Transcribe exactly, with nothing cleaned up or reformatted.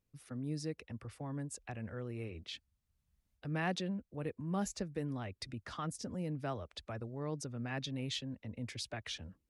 for music and performance at an early age. Imagine what it must have been like to be constantly enveloped by the worlds of imagination and introspection.